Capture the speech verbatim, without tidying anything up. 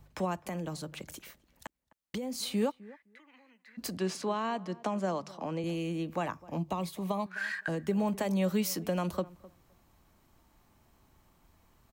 pour atteindre leurs objectifs. Bien sûr, tout le monde doute de soi de temps à autre. On est, voilà, on parle souvent euh, des montagnes russes d'un entrepreneur.